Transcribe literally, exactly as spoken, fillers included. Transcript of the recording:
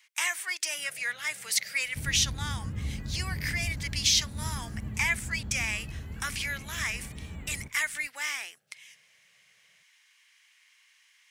Every day of your life was created for shalom. You were created to be shalom every day of your life in every way.